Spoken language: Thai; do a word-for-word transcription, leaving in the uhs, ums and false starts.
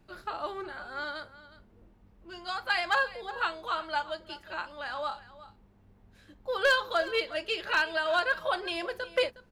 เขานะมึงเข้าใจมากกูพังความรักมากี่ครั้งแล้วอ่ะกูเลือกคนผิดมากี่ครั้งแล้วว่าถ้าคนนี้มันจะปิด